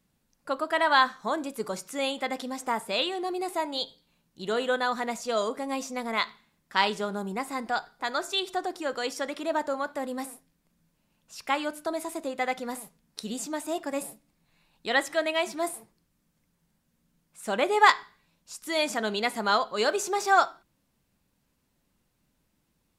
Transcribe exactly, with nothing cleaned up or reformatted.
ここからは本日ご出演いただきました声優の皆さんにいろいろなお話をお伺いしながら会場の皆さんと楽しいひとときをご一緒できればと思っております。司会を務めさせていただきます桐島聖子です。よろしくお願いします。それでは出演者の皆様をお呼びしましょう。